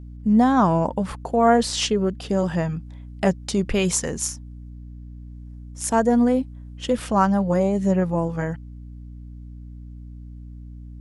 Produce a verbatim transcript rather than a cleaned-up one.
Now, of course, she would kill him at two paces. Suddenly, she flung away the revolver.